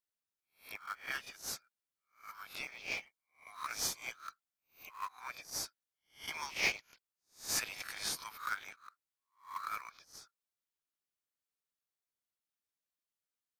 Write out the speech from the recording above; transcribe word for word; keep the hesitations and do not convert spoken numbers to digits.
не покатится в девичий мокрый снег, не покотится и молчит средь крестов коллег Богородица.